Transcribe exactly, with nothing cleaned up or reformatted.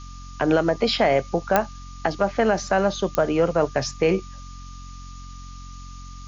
En la mateixa època es va fer la sala superior del castell